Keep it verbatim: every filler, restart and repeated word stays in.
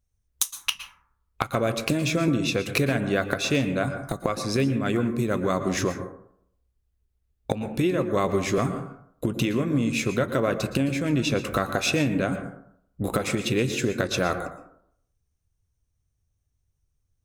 Akabaati k'enshonda ishatu k'erangi ya kashenda kakwasize enyuma y'omupiira gwa bujwa. Omupiira gwa bujwa gutiirwe omu maisho g'akabaati k'enshonda ishatu ka kashenda gukashwekireho ekicweka kyako.